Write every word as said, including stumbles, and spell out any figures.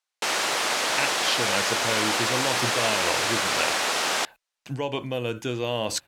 action, I suppose, there's a lot of dialogue, isn't there? Robert Mueller does ask